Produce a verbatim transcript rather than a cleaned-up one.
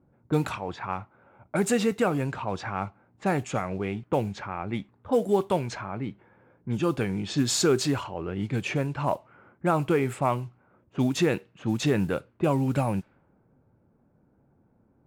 跟考察，而这些调研考察再转为洞察力。透过洞察力，你就等于是设计好了一个圈套，让对方逐渐逐渐的掉入到